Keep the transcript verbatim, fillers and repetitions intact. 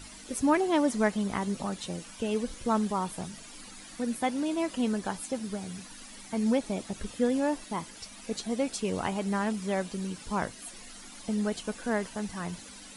This morning I was working at an orchard, gay with plum blossom, when suddenly there came a gust of wind, and with it a peculiar effect which hitherto I had not observed in these parts, and which recurred from time